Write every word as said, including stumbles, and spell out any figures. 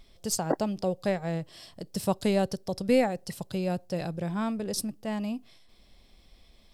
تسعة تم توقيع اتفاقيات التطبيع، اتفاقيات أبراهام بالاسم الثاني.